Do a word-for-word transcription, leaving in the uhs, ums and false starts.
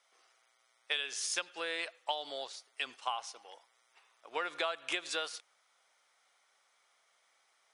It is simply almost impossible. The Word of God gives us